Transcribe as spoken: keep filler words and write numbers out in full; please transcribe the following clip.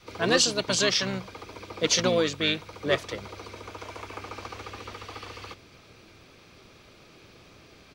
And this is the position it should always be left in.